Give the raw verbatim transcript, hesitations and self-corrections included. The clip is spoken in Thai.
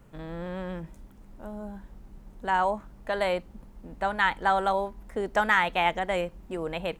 อืมเออแล้วก็เลยเจ้านายเราเราคือเจ้านายแกก็เลยอยู่ในเหตุ